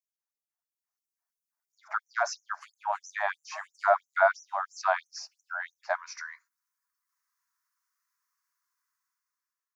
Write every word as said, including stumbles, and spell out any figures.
You're passing your renal exam, should we have vascular science during chemistry?